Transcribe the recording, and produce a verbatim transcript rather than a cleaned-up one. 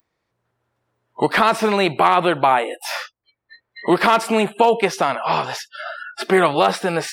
We're constantly bothered by it. We're constantly focused on, oh, this spirit of lust and this